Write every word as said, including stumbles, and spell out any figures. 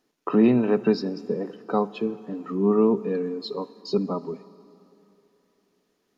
Green represents the agriculture and rural areas of Zimbabwe.